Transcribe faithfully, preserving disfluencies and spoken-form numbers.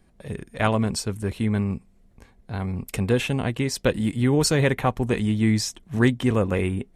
elements of the human um, condition, I guess. But you, you also had a couple that you used regularly